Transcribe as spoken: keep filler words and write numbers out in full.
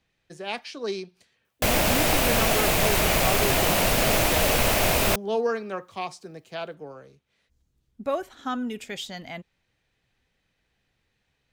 is actually reducing the number of poses and lowering their cost in the category. Both Hum Nutrition and